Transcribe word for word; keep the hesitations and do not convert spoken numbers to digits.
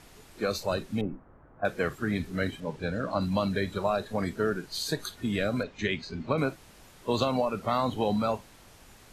just like me, at their free informational dinner on Monday, July twenty-third at six p m at Jake's in Plymouth. Those unwanted pounds will melt